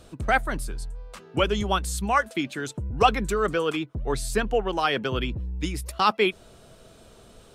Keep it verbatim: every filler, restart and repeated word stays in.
Preferences. Whether you want smart features, rugged durability, or simple reliability, these top eight